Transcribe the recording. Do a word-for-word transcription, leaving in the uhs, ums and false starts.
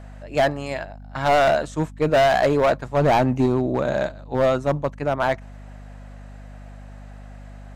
يعني هشوف كده اي وقت فاضي عندي واظبط كده معاك